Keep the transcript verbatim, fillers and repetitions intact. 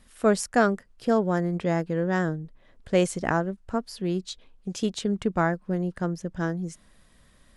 For skunk, kill one and drag it around. Place it out of pup's reach and teach him to bark when he comes upon his